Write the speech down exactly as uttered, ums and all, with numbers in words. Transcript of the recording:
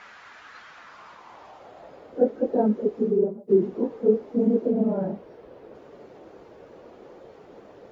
Только там потерял, и кукол не понимаю.